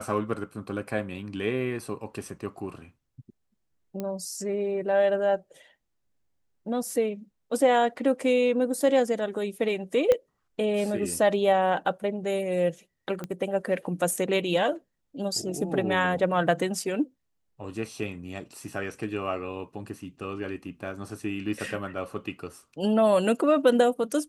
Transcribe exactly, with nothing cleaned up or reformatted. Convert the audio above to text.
a volver de pronto a la academia de inglés o, o qué se te ocurre? No sé, la verdad, no sé. O sea, creo que me gustaría hacer algo diferente. Eh, me Sí. gustaría aprender algo que tenga que ver con pastelería. No sé, siempre me ha Uh, llamado la atención. oye, genial. Si sabías que yo hago ponquecitos, galetitas, no sé si Luisa te ha mandado foticos. No, nunca me han mandado fotos,